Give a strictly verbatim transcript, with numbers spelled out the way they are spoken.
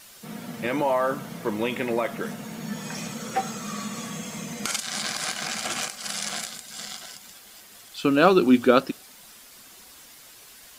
M R from Lincoln Electric. So now that we've got the